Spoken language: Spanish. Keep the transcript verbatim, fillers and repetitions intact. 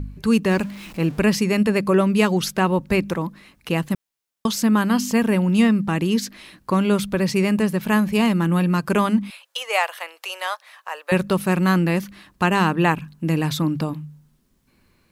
Twitter, el presidente de Colombia, Gustavo Petro, que hace dos semanas se reunió en París con los presidentes de Francia, Emmanuel Macron, y de Argentina, Alberto Fernández, para hablar del asunto.